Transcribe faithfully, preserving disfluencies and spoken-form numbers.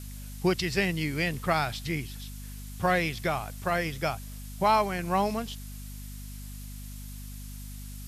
which is in you in Christ Jesus. Praise God. Praise God. While we're in Romans,